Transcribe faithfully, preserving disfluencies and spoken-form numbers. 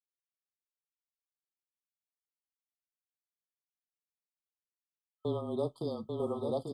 Pero mira que, pero mira que